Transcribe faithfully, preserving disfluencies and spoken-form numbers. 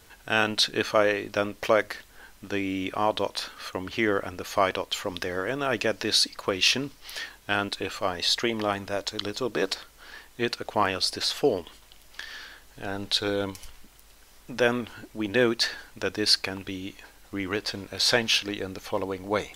And if I then plug the r dot from here and the phi dot from there in, I get this equation, and if I streamline that a little bit, it acquires this form. And um, then we note that this can be rewritten essentially in the following way.